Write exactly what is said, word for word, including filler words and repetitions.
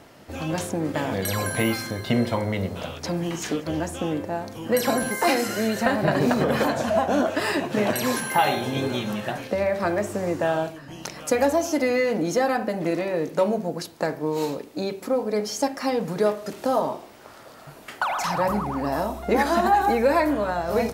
반갑습니다. 네, 저는 베이스 김정민입니다. 정민 씨 반갑습니다. 네, 저는 보컬 이장은입니다. 네. 스타 이민기입니다. 네, 반갑습니다. 제가 사실은 이자란 밴드를 너무 보고 싶다고 이 프로그램 시작할 무렵부터 자랑이 몰라요? 이거, 이거 한 거야. 왜